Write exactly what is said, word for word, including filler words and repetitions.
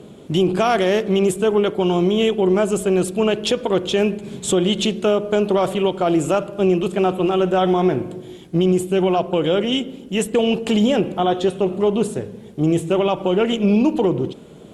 din care Ministerul Economiei urmează să ne spună ce procent solicită pentru a fi localizat în industria națională de armament. Ministerul Apărării este un client al acestor produse. Ministerul Apărării nu produce.